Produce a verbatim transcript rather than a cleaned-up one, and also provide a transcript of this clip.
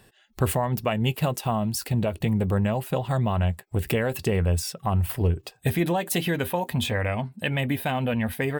performed by Mikel Toms conducting the Brno Philharmonic with Gareth Davis on flute. If you'd like to hear the full concerto, it may be found on your favorite